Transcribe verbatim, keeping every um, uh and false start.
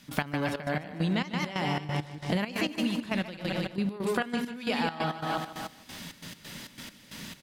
friendly with her. We met then, and then I think we kind of like, like, like we were friendly through Yael.